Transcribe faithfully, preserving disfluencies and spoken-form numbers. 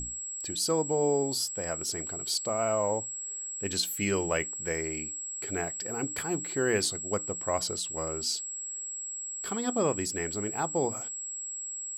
two syllables. They have the same kind of style. They just feel like they connect. And I'm kind of curious like what the process was coming up with all these names. I mean, Apple,